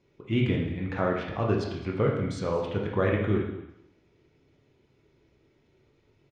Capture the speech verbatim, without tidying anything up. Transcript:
Egan encouraged others to devote themselves to the greater good.